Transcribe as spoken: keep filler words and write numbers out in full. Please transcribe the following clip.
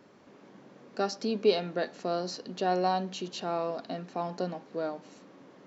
Gusti Bed and Breakfast Jalan Chichau and Fountain of Wealth